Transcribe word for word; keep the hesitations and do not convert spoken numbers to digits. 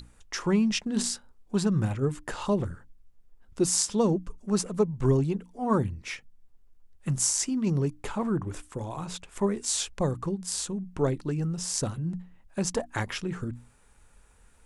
Strangeness was a matter of color. The slope was of a brilliant orange, and seemingly covered with frost, for it sparkled so brightly in the sun as to actually hurt.